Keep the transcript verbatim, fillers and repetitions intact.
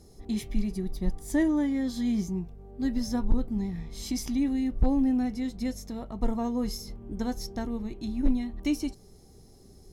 И впереди у тебя целая жизнь. Но беззаботное, счастливое и полное надежд детство оборвалось двадцать второго июня тысяча